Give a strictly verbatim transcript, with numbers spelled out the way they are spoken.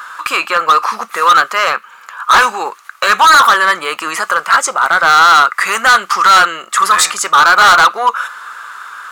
그렇게 얘기한 거예요. 구급 대원한테. 아이고 에볼라 관련한 얘기 의사들한테 하지 말아라. 괜한 불안 조성시키지 말아라 라고